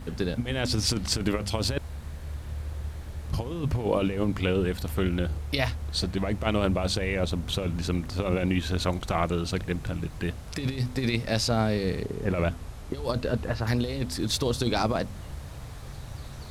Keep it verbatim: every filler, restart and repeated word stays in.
det der. Men altså, så, så det var trods alt prøvet på at lave en plade efterfølgende. Ja. Så det var ikke bare noget, han bare sagde, og så, så ligesom, så da en ny sæson startede, så glemte han lidt det. Det er det, det er det. Altså, øh, eller hvad? Jo, og, og altså, han lagde et, et stort stykke arbejde